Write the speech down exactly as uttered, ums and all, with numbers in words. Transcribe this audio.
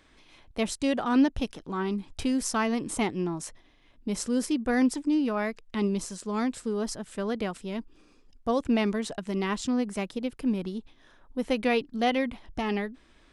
There stood on the picket line two silent sentinels, Miss Lucy Burns of New York and Missus Lawrence Lewis of Philadelphia, both members of the National Executive Committee, with a great lettered banner